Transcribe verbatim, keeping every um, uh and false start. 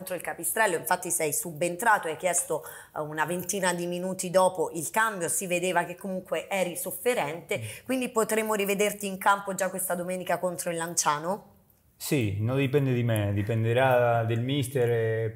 contro il Capistrello, infatti sei subentrato, hai chiesto una ventina di minuti dopo il cambio, si vedeva che comunque eri sofferente, quindi potremo rivederti in campo già questa domenica contro il Lanciano? Sì, non dipende di me, dipenderà del mister.